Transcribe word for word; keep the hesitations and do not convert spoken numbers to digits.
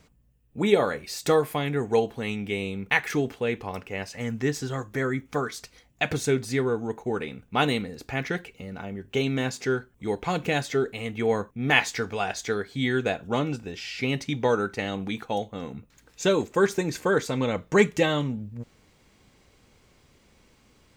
We are a Starfinder role-playing game, actual play podcast, and this is our very first Episode Zero recording. My name is Patrick, and I'm your game master, your podcaster, and your master blaster here that runs this shanty barter town we call home. So, first things first, I'm going to break down